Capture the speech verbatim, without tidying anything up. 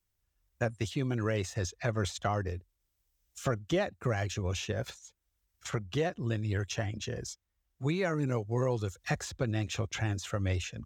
that the human race has ever started. Forget gradual shifts. Forget linear changes. We are in a world of exponential transformation.